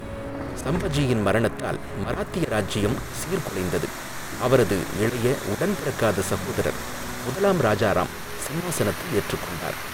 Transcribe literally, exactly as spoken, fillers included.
சம்பஜியின் மரணத்தால் மராத்திய ராஜ்யம் சீர்குலைந்தது. அவரது இளைய உடன் பிறக்காத சகோதரர் முதலாம் ராஜாராம் சிம்மாசனத்தை ஏற்றுக்கொண்டார்.